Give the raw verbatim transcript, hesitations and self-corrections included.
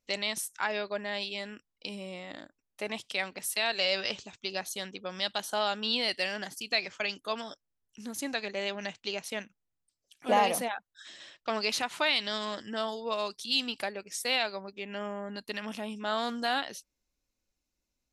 tenés algo con alguien, eh, tenés que, aunque sea, le debes la explicación. Tipo, me ha pasado a mí de tener una cita que fuera incómodo, no siento que le dé una explicación. O lo que Claro, sea. Como que ya fue, no, no hubo química, lo que sea, como que no, no tenemos la misma onda. es-